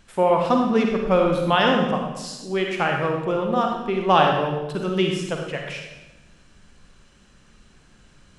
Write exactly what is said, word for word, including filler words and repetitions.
for humbly propose my own thoughts, which I hope will not be liable to the least objection.